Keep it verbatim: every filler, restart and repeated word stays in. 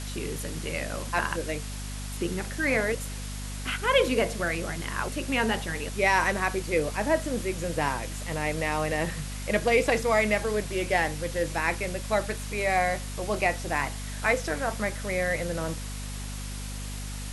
choose and do. Absolutely. Uh, speaking of careers, how did you get to where you are now? Take me on that journey. Yeah, I'm happy to. I've had some zigs and zags, and I'm now in a in a place I swore I never would be again, which is back in the corporate sphere, but we'll get to that. I started off my career in the non